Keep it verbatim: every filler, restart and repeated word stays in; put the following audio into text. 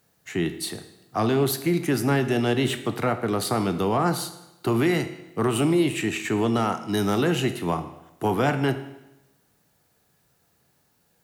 вчиться. Але оскільки знайдена річ потрапила саме до вас, то ви, розуміючи, що вона не належить вам, повернете